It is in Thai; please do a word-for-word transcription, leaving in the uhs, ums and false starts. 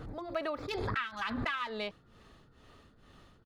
มึงไปดูที่อ่างล้างจานเลย